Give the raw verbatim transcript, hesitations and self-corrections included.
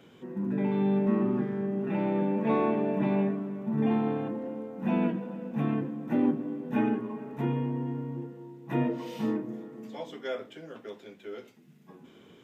It's also got a tuner built into it.